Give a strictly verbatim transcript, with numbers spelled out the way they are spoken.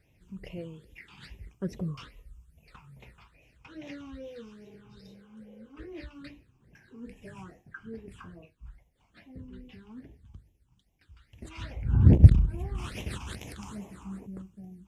Okay, let's go.